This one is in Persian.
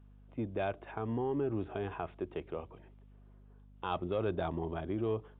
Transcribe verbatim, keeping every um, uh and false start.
در تمام روزهای هفته تکرار کنید. ابزار دماوری رو